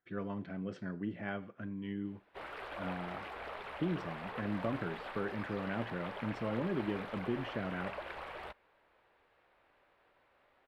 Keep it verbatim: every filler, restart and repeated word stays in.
if you're a long-time listener, we have a new uh, theme song and bumpers for intro and outro. And so I wanted to give a big shout out